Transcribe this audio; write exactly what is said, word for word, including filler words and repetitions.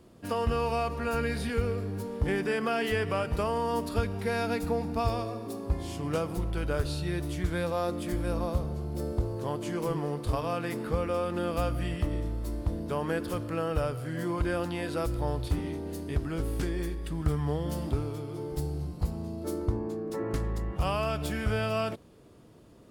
T'en auras plein les yeux et des maillets battants entre cœur et compas. Sous la voûte d'acier tu verras, tu verras, quand tu remonteras les colonnes ravies, d'en mettre plein la vue aux derniers apprentis et bluffer tout le monde. Ah, tu verras.